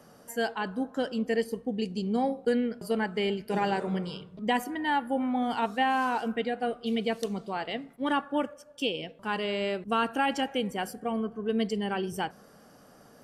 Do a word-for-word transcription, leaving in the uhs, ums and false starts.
să aducă interesul public din nou în zona de litoral a României. De asemenea, vom avea în perioada imediat următoare un raport cheie care va atrage atenția asupra unor probleme generalizate.